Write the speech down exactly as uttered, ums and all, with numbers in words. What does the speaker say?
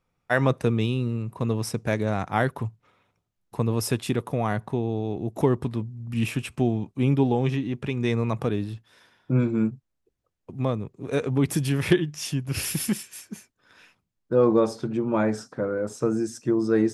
Arma também, quando você pega arco, quando você atira com arco o corpo do bicho, tipo, indo longe e prendendo na parede. Uhum. Mano, é muito divertido. Eu gosto demais, cara. Essas skills aí